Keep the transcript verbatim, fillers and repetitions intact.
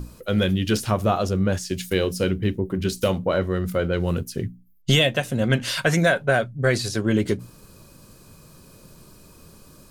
And then you just have that as a message field so that people could just dump whatever info they wanted to. Yeah, definitely. I mean, I think that that raises a really good